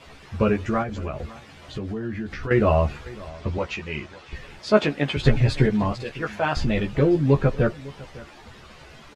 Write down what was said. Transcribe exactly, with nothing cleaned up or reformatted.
but it drives well. So where's your trade-off of what you need? Such an interesting history of Mazda. If you're fascinated, go look up their